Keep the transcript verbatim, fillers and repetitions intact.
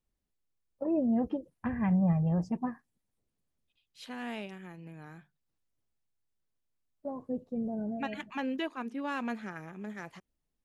เอ้ยอย่างนี้ก็กินอาหารเหนือเยอะใช่ปะใช่อาหารเหนือเราเคยกินแต่เราไม่มันรู้มันด้วยความที่ว่ามันหามันหาทาน